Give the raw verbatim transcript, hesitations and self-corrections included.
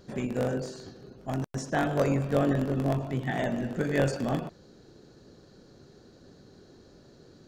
figures, understand what you've done in the month behind the previous month.